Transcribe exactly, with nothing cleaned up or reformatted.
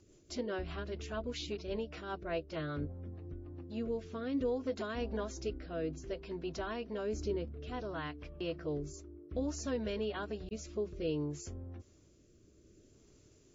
to know how to troubleshoot any car breakdown. You will find all the diagnostic codes that can be diagnosed in a Cadillac vehicles. Also many other useful things.